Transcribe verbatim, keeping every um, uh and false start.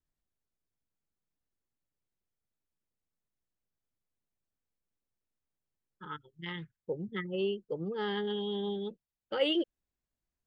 À, cũng hay, cũng ờ, có ý